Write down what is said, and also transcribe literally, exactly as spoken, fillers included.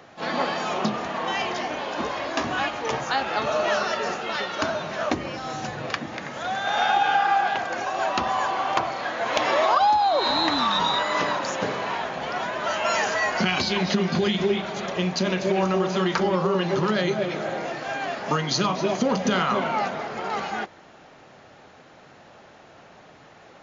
Pass incomplete, intended for number thirty-four, Herman Gray. Brings up fourth down.